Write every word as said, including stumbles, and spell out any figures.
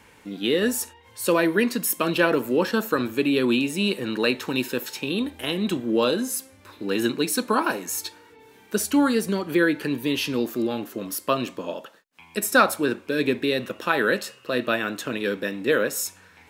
years. So I rented Sponge Out of Water from Video Easy in late twenty fifteen and was pleasantly surprised. The story is not very conventional for long-form SpongeBob. It starts with Burger Beard the Pirate, played by Antonio Banderas,